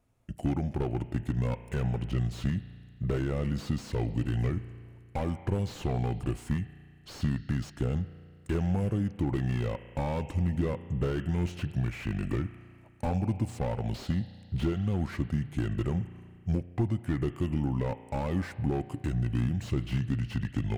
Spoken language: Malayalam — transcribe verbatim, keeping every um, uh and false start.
മണിക്കൂറും പ്രവർത്തിക്കുന്ന എമർജൻസി, ഡയാലിസിസ് സൗകര്യങ്ങൾ, ultrasonography, C T scan, M R I തുടങ്ങിയ ആധുനിക ഡയഗ്നോസ്റ്റിക് മെഷീനുകൾ, അമൃത് ഫാർമസി, ജൻ ഔഷധി കേന്ദ്രം, മുപ്പത് കിടക്കകളുള്ള ആയുഷ് ബ്ലോക്ക് എന്നിവയും സജ്ജീകരിച്ചിരിക്കുന്നു.